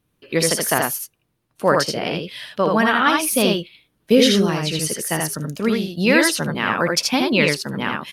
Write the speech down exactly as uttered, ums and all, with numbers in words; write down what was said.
your success for today. But when I say visualize your success from three years from now or ten years from now,